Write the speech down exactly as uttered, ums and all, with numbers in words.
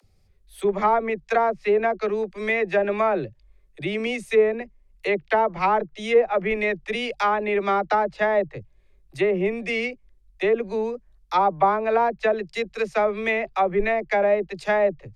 सुभामित्रा सेनक रूपमे जनमल रिमी सेन एकटा भारतीय अभिनेत्री आ निर्माता छथि जे हिन्दी, तेलुगु आ बाङ्ग्ला चलचित्रसभमे अभिनय करैत छथि।